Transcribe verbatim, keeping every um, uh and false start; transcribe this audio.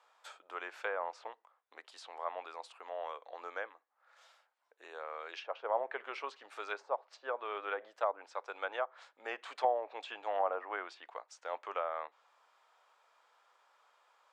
de l'effet à un son, mais qui sont vraiment des instruments euh, en eux-mêmes. Et, euh, et je cherchais vraiment quelque chose qui me faisait sortir de, de la guitare d'une certaine manière, mais tout en continuant à la jouer aussi, quoi. C'était un peu la...